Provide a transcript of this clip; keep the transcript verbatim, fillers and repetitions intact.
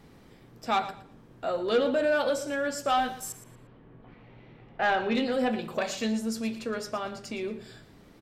talk a little bit about listener response. Um, we didn't really have any questions this week to respond to,